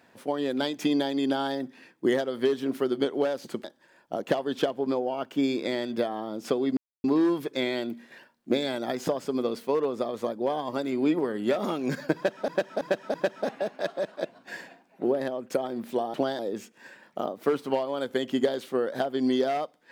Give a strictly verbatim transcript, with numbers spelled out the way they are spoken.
California in nineteen ninety-nine. We had a vision for the Midwest to uh, Calvary Chapel, Milwaukee, and uh, so we moved, and man, I saw some of those photos. I was like, wow, honey, we were young. Boy, how time flies. Uh, first of all, I want to thank you guys for having me up.